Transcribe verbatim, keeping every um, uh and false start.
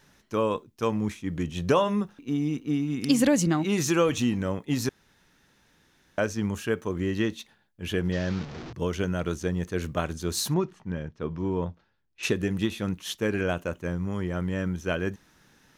to, to musi być dom i... I, I z rodziną. I z rodziną. I z... razy muszę powiedzieć, że miałem Boże Narodzenie też bardzo smutne. To było siedemdziesiąt cztery lata temu. Ja miałem zaledwie